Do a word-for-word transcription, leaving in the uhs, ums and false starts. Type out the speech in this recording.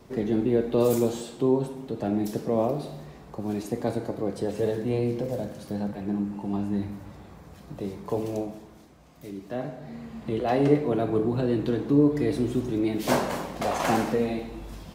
Que yo envío todos los tubos totalmente probados, como en este caso que aproveché de hacer el videito para que ustedes aprendan un poco más de, de cómo evitar el aire o la burbuja dentro del tubo, que es un sufrimiento bastante